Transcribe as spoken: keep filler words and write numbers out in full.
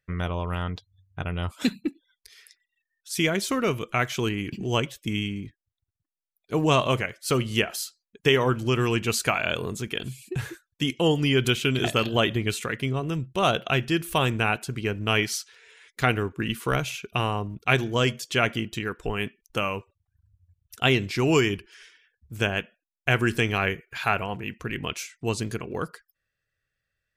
metal around. I don't know. See, I sort of actually liked the... Well, okay, so yes, they are literally just Sky Islands again. The only addition is that lightning is striking on them, but I did find that to be a nice kind of refresh. Um, I liked, Jackie, to your point, though, I enjoyed that everything I had on me pretty much wasn't going to work.